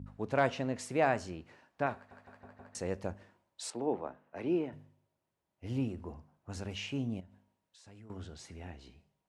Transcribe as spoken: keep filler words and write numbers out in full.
утраченных связей. Так, это слово «ре-лиго» – возвращение союза связей.